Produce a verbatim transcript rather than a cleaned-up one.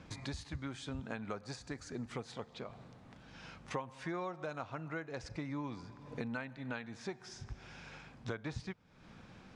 distribution and logistics infrastructure. From fewer than one hundred S K Us in nineteen ninety-six, the distribution